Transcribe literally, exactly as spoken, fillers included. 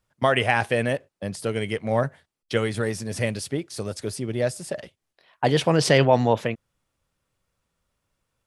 I'm already half in it and still going to get more. Joey's raising his hand to speak, so let's go see what he has to say. I just want to say one more thing.